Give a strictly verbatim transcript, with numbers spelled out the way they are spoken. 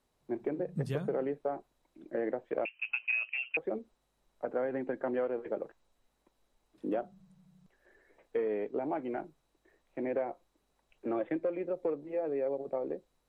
¿Me entiendes? Esto ¿Ya? se realiza eh, gracias a a través de intercambiadores de calor. ¿Ya? Eh, la máquina genera novecientos litros por día de agua potable